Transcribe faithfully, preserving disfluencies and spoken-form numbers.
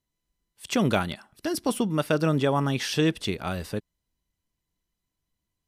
Wciągania. W ten sposób mefedron działa najszybciej, a efekt